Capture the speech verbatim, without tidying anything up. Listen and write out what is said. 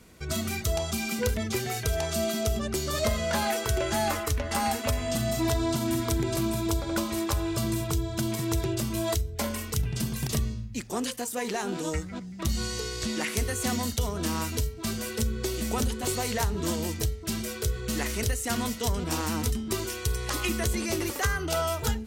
Y cuando estás bailando, la gente se amontona. Y cuando estás bailando, la gente se amontona y te siguen gritando.